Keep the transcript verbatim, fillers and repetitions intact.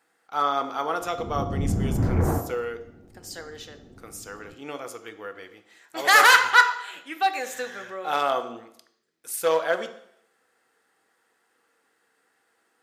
Um, I want to talk about Britney Spears' conser- conservatorship. Conservative. You know that's a big word, baby. I was like, you fucking stupid, bro. Um, so every